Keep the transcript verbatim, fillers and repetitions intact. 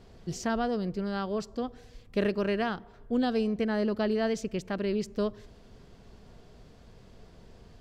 El sábado veintiuno de agosto, que recorrerá una veintena de localidades y que está previsto